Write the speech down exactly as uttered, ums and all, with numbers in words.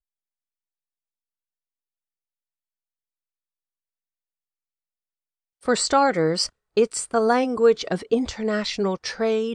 For starters, it's the language of international trade